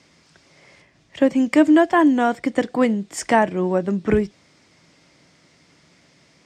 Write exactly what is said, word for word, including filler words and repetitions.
Roedd hi'n gyfnod anodd gyda'r gwynt garw oedd yn brwydro